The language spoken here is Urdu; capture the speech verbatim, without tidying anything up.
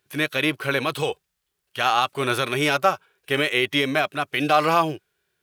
اتنے قریب کھڑے مت ہو! کیا آپ کو نظر نہیں آتا کہ میں اے ٹی ایم میں اپنا پن ڈال رہا ہوں؟